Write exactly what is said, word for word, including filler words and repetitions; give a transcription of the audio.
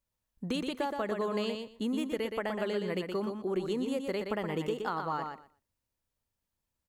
தீபிகா படுகோனே இந்தி திரைப்படங்களில் நடிக்கும் ஒரு இந்திய திரைப்பட நடிகை ஆவார்.